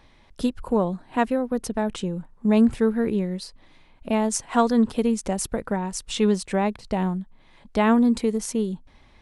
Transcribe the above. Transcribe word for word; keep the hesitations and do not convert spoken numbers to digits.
Keep cool, have your wits about you, rang through her ears, as, held in Kitty's desperate grasp, she was dragged down, down into the sea.